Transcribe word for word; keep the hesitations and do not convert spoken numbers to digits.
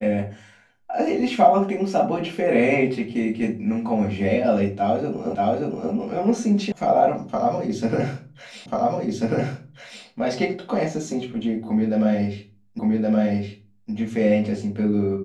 É. Aí eles falam que tem um sabor diferente, que, que não congela e tal. Eu, não- tal, eu, não- eu, não eu não senti. Falaram, falavam isso, né? Falavam isso, né? Mas o que que tu conhece assim, tipo, de comida mais, comida mais diferente, assim, pelo,